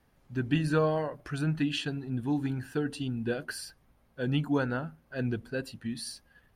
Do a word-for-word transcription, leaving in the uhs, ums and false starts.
The bizarre presentation involving thirteen ducks, an iguana, and a platypus